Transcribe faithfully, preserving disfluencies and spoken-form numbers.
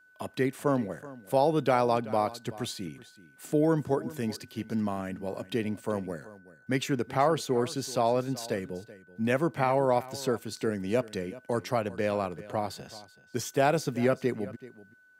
Update firmware. Follow the dialog box to proceed. Four important things to keep in mind while updating firmware. Make sure the power source is solid and stable. Never power off the Surface during the update or try to bail out of the process. The status of the update will be